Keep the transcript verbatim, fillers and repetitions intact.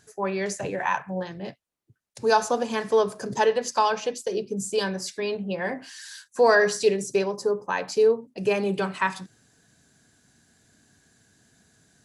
four years that you're at Willamette. We also have a handful of competitive scholarships that you can see on the screen here for students to be able to apply to. Again, you don't have to